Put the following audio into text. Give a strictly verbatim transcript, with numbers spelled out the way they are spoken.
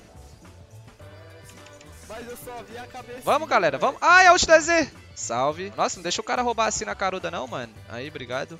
Mas eu só vi a cabeça. Vamos, galera, vamos. Ai, a ult da Z. Salve. Nossa, não deixa o cara roubar assim na caruda não, mano. Aí, obrigado.